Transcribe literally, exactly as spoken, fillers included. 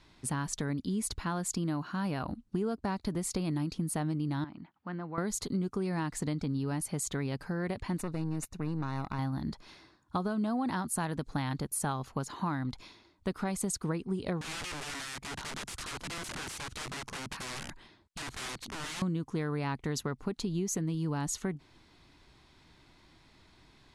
disaster in East Palestine, Ohio, we look back to this day in nineteen seventy-nine, when the worst nuclear accident in U S history occurred at Pennsylvania's Three Mile Island. Although no one outside of the plant itself was harmed, the crisis greatly eroded the public's confidence in the safety of nuclear power. No nuclear reactors were put to use in the U S for